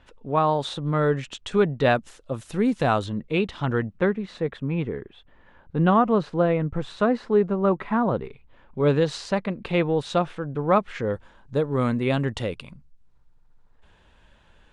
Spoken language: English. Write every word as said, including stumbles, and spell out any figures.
while submerged to a depth of three thousand eight hundred thirty-six meters. The Nautilus lay in precisely the locality where this second cable suffered the rupture that ruined the undertaking.